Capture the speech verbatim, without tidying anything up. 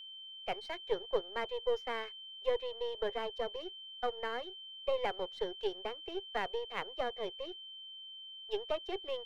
Cảnh sát trưởng quận Mariposa, Jeremy Bright cho biết, ông nói, đây là một sự kiện đáng tiếc và bi thảm do thời tiết. Những cái chết liên